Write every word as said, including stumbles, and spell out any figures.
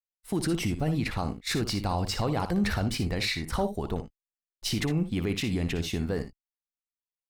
负责举办一场涉及到乔雅登产品的实操活动，其中一位志愿者询问：